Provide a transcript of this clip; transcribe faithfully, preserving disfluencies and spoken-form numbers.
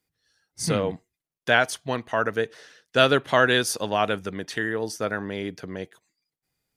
So hmm. that's one part of it. The other part is a lot of the materials that are made to make